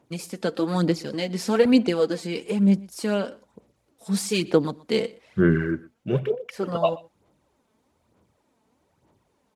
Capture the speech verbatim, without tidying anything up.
にしてたと思うんですよね。で、それ見て私、え、めっちゃ欲しいと思って、へえ。もともとその